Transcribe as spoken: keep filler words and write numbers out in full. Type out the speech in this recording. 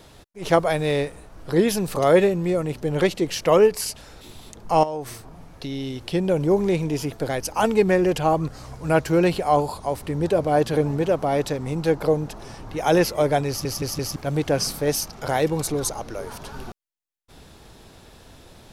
Ich habe eine Riesenfreude in mir und ich bin richtig stolz auf die Kinder und Jugendlichen, die sich bereits angemeldet haben und natürlich auch auf die Mitarbeiterinnen und Mitarbeiter im Hintergrund, die alles organisieren, damit das Fest reibungslos abläuft.